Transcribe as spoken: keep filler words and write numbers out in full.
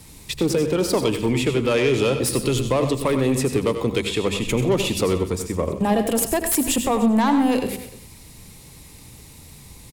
się tym zainteresować, bo mi się wydaje, że jest to też bardzo fajna inicjatywa w kontekście właśnie ciągłości całego festiwalu. Na retrospekcji przypominamy